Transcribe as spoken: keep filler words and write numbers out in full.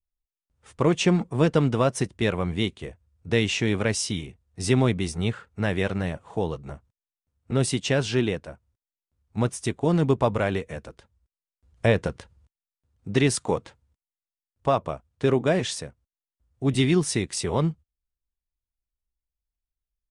Впрочем, в этом двадцать первом веке, да еще и в России, зимой без них, наверное, холодно. Но сейчас же лето. Мацтеконы бы побрали этот. Этот. Дресс-код. «Папа, ты ругаешься?» — удивился Иксион.